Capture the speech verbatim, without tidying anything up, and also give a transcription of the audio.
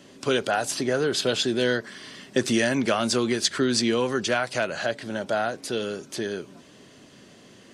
put at bats together, especially there at the end. Gonzo gets Cruzy over. Jack had a heck of an at bat to to